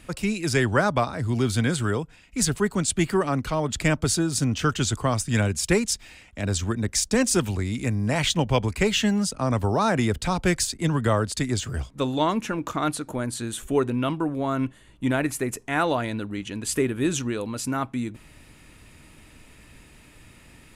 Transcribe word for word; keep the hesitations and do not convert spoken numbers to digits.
He is a rabbi who lives in Israel. He's a frequent speaker on college campuses and churches across the United States and has written extensively in national publications on a variety of topics in regards to Israel. The long-term consequences for the number one United States ally in the region, the state of Israel, must not be